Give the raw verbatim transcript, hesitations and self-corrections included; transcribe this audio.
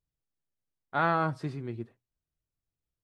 Ah, sí, sí, me dijiste.